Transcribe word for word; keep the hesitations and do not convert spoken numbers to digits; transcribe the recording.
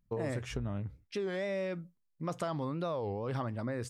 το section nine. Και ήμασταν από τον τάο, είχαμε και αμέσως